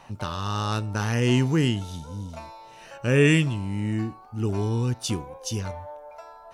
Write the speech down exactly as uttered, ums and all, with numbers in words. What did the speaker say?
答乃未已，儿女罗九江。